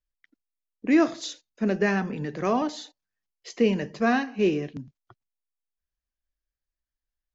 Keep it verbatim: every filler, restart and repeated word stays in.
Rjochts fan 'e dame yn it rôs steane twa hearen.